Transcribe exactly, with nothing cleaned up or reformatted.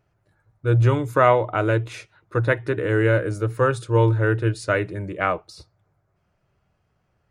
The Jungfrau-Aletsch protected area is the first World Heritage Site in the Alps.